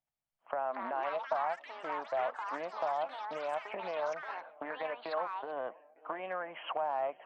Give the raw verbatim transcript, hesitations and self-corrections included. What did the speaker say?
From nine o'clock to about three o'clock in the afternoon, we are going to build the greenery swag